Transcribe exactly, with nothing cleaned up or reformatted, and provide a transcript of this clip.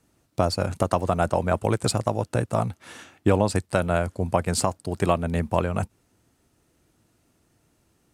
pääsee tai tavoita näitä omia poliittisia tavoitteitaan, jolloin sitten kumpaakin sattuu tilanne niin paljon, että